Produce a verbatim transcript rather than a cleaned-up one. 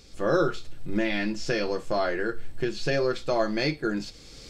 first manned sailor fighter, because Sailor Star Maker and